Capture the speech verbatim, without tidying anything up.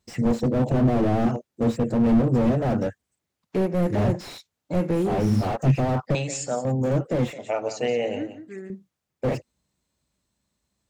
Se você não trabalhar, você também não ganha nada, É né? verdade. É bem Aí isso. bate aquela tensão grotesca pra você. Uhum.